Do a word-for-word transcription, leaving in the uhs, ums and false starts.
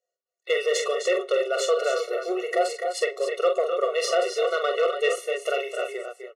El descontento en las otras repúblicas se encontró con promesas de una mayor descentralización.